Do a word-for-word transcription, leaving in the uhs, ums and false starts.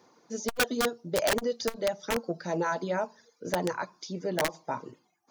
Diese Serie beendete der Franko-Kanadier seine aktive Laufbahn.